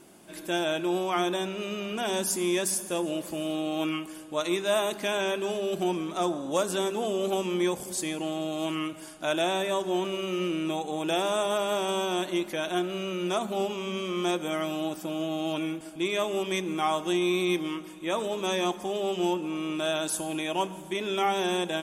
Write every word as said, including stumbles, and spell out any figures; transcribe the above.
اكتالوا على الناس يستوفون وإذا كالوهم أو وزنوهم يخسرون ألا يظن أولئك أنهم مبعوثون ليوم عظيم يوم يقوم الناس لرب العالمين.